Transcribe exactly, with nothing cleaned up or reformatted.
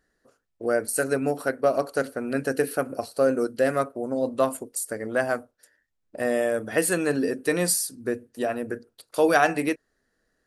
وبتستخدم مخك بقى اكتر في ان انت تفهم الاخطاء اللي قدامك ونقط ضعفه وبتستغلها. آه، بحس ان ال- التنس بت يعني بتقوي عندي جدا